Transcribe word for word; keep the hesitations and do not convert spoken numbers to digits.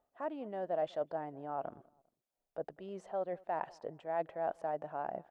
How do you know that I shall die in the autumn?" But the bees held her fast and dragged her outside the hive.